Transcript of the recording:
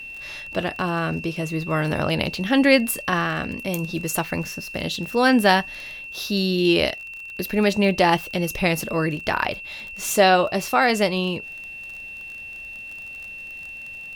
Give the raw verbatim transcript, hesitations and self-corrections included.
But um, because he was born in the early nineteen hundreds um, and he was suffering from Spanish influenza, he was pretty much near death and his parents had already died. So as far as any